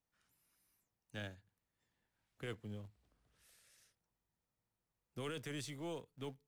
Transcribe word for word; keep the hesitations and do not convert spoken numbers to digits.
네, 그랬군요. 노래 들으시고 녹